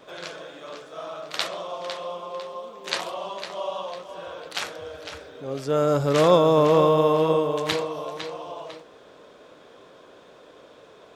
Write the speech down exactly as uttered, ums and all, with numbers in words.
یا زهرا